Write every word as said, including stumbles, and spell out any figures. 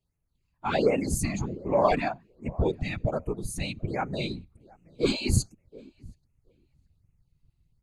A Ele sejam glória e poder para todo sempre. Amém. Eis